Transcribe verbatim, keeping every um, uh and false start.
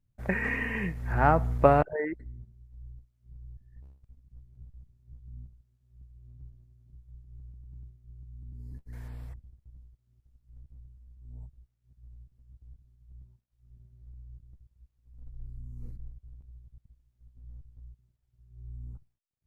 Rapaz,